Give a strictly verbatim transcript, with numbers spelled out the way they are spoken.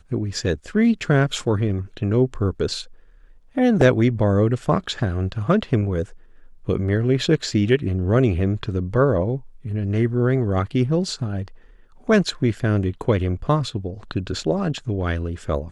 that we set three traps for him to no purpose, and that we borrowed a foxhound to hunt him with, but merely succeeded in running him to the burrow in a neighboring rocky hillside, whence we found it quite impossible to dislodge the wily fellow.